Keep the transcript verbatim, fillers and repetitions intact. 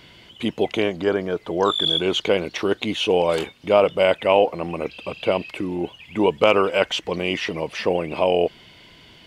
people can't getting it to work, and it is kind of tricky, so I got it back out, and I'm going to attempt to do a better explanation of showing how